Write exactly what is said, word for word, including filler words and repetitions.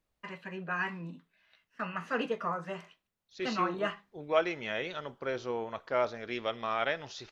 fare i bagni, insomma, solite cose. Sì, Che sì, u- noia. uguali ai miei, hanno preso una casa in riva al mare, non si